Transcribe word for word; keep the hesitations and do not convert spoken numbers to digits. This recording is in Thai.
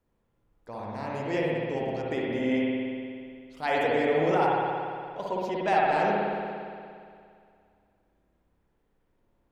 ก่อนหน้านี้ก็ยังเห็นตัวปกติดีใครจะไปรู้ล่ะว่าเขาคิดแบบนั้น